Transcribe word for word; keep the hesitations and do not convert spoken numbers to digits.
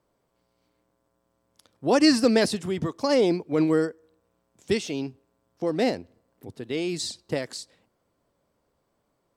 What is the message we proclaim when we're fishing for men? Well, today's text